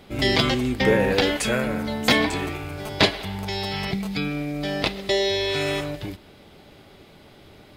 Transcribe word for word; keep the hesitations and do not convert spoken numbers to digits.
Bad times indeed.